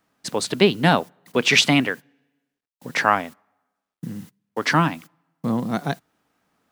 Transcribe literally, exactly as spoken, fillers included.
supposed to be? No. What's your standard? We're trying. Mm. We're trying. Well, I,